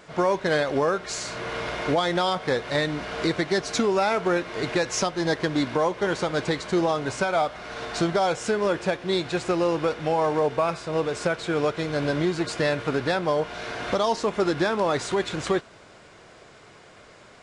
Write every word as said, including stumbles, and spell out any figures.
Broken and it works, why knock it? And if it gets too elaborate, it gets something that can be broken or something that takes too long to set up. So we've got a similar technique, just a little bit more robust, a little bit sexier looking than the music stand for the demo. But also for the demo, I switch and switch.